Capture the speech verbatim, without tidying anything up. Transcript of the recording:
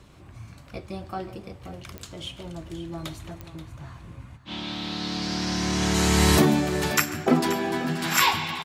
Ito yung Colgate toothbrush ko, mag-iibang stop na